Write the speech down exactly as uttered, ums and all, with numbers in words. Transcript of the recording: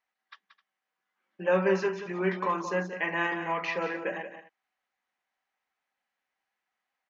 Love is a fluid concept and I am not sure if